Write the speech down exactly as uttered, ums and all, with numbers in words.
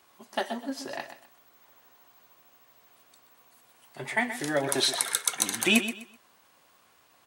What the hell is that? I'm trying to figure out what this beep